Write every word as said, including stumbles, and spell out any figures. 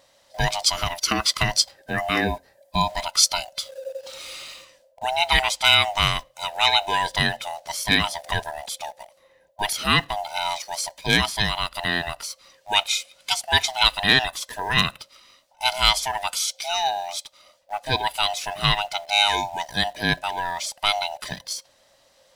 Budgets ahead of tax cuts are now all but extinct. We need to understand that it really boils down to the size of government, stupid. What's happened is with supply-side economics, which gets much of the economics correct, it has sort of excused Republicans from having to deal with unpopular spending cuts.